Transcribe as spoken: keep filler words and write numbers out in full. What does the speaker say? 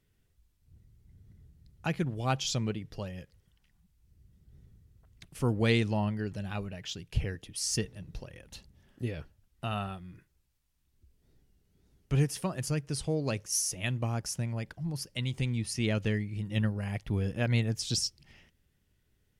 I could watch somebody play it for way longer than I would actually care to sit and play it. Yeah. Um, but it's fun. It's like this whole like sandbox thing, like almost anything you see out there you can interact with. I mean, it's just,